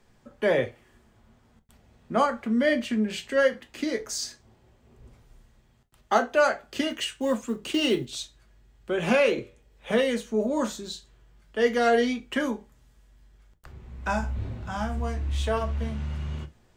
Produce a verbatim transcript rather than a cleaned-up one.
What the? Not to mention the striped kicks. I thought kicks were for kids, but hey, hay is for horses. They gotta eat too. I I went shopping